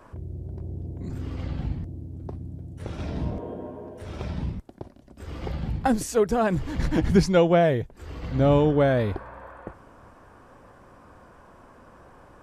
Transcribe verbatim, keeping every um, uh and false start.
I'm so done. There's no way. No way.